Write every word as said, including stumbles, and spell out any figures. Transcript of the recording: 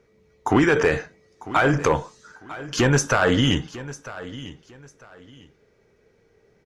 Cuídate. Alto. ¿Quién está allí? ¿Quién está allí? ¿Quién está allí?